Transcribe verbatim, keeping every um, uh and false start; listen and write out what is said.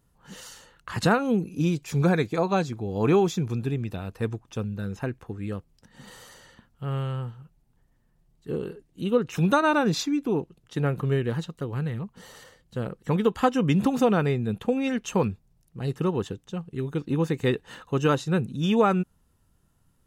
가장 이 중간에 껴가지고 어려우신 분들입니다. 대북전단 살포 위협. 어, 저, 이걸 중단하라는 시위도 지난 금요일에 하셨다고 하네요. 자, 경기도 파주 민통선 안에 있는 통일촌 많이 들어보셨죠? 이곳, 이곳에 개, 거주하시는 이완